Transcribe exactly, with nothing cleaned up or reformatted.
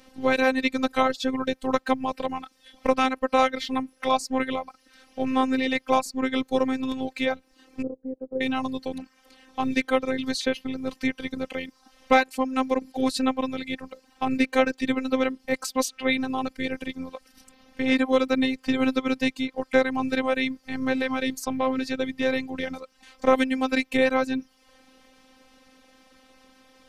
വരാനിരിക്കുന്ന കാഴ്ചകളുടെ തുടക്കം മാത്രമാണ്. പ്രധാനപ്പെട്ട ആകർഷണം ക്ലാസ് മുറികളാണ്. ഒന്നാം നിലയിലെ ക്ലാസ് മുറികൾ പുറമേ നിന്ന് നോക്കിയാൽ നിർത്തിയിട്ട ട്രെയിനാണെന്ന് തോന്നും. അന്തിക്കാട് റെയിൽവേ സ്റ്റേഷനിൽ നിർത്തിയിട്ടിരിക്കുന്ന ട്രെയിൻ പ്ലാറ്റ്ഫോം നമ്പറും കോച്ച് നമ്പറും നൽകിയിട്ടുണ്ട്. അന്തിക്കാട് തിരുവനന്തപുരം എക്സ്പ്രസ് ട്രെയിൻ എന്നാണ് പേരിട്ടിരിക്കുന്നത്. പേര് പോലെ തന്നെ തിരുവനന്തപുരത്തേക്ക് ഒട്ടേറെ മന്ത്രിമാരെയും എം എൽ എമാരെയും സംഭാവന ചെയ്ത വിദ്യാലയം കൂടിയാണിത്. റവന്യൂ മന്ത്രി കെ രാജൻ